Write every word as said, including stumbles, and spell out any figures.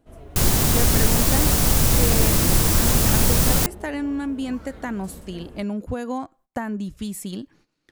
Me preguntan que a pesar de estar en un ambiente tan hostil, en un juego tan difícil,